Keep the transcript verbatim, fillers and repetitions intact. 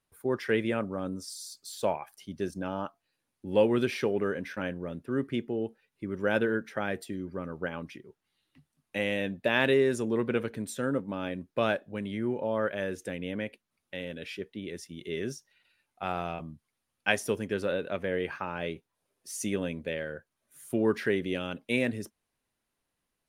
before, Travion runs soft. He does not lower the shoulder and try and run through people. He would rather try to run around you. And that is a little bit of a concern of mine. But when you are as dynamic and as shifty as he is, um, I still think there's a, a very high ceiling there for Travion and his